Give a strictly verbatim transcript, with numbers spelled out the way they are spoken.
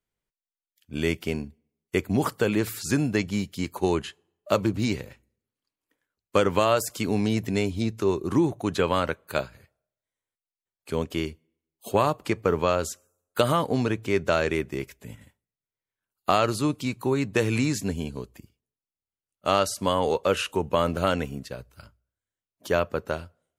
لیکن ایک مختلف زندگی کی کھوج اب بھی ہے۔ پرواز کی امید نے ہی تو روح کو جواں رکھا ہے، کیونکہ خواب کے پرواز کہاں عمر کے دائرے دیکھتے ہیں، آرزو کی کوئی دہلیز نہیں ہوتی، آسماں و عرش کو باندھا نہیں جاتا، کیا پتہ